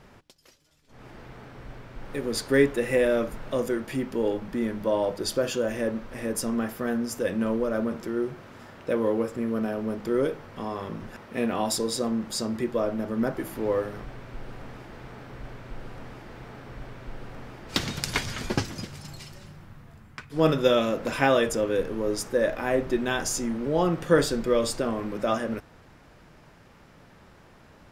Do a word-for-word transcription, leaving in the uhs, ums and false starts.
it was great to have other people be involved. Especially I had had some of my friends that know what I went through, that were with me when I went through it, um, and also some some people I've never met before. One of the, the highlights of it was that I did not see one person throw a stone without having